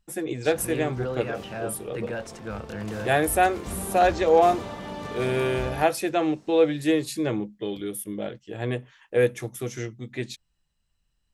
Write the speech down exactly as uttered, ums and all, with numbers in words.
senin idrak seviyen bu kadar o sırada. Yani sen sadece o an e, her şeyden mutlu olabileceğin için de mutlu oluyorsun belki. Hani evet çok zor çocukluk geç